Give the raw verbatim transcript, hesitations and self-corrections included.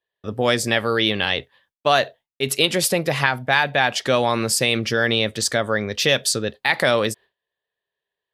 The boys never reunite. But it's interesting to have Bad Batch go on the same journey of discovering the chip so that Echo is